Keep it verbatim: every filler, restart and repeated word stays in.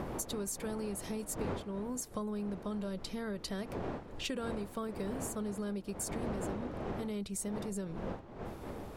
to Australia's hate speech laws following the Bondi terror attack should only focus on Islamic extremism and anti-Semitism.